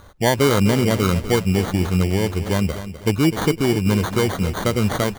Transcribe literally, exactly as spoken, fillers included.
While there are many other important issues in the world's agenda, the Greek Cypriot administration of southern Cyprus